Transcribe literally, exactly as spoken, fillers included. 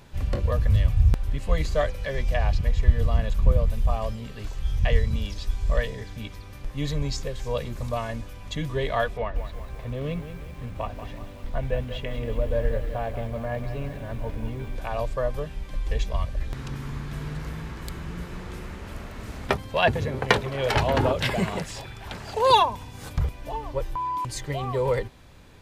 Working new. Before you start every cast, make sure your line is coiled and piled neatly at your knees or at your feet. Using these tips will let you combine two great art forms, canoeing and fly fishing. I'm Ben Deshaney, the web editor of Kayak Angler Magazine, and I'm hoping you paddle forever and fish longer. Fly fishing with your canoe is all about balance. What screen door?